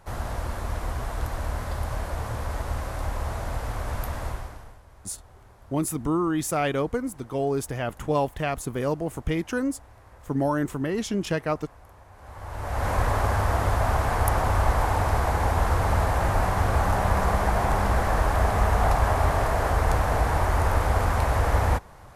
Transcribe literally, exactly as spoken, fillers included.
Once the brewery side opens, the goal is to have twelve taps available for patrons. For more information, check out the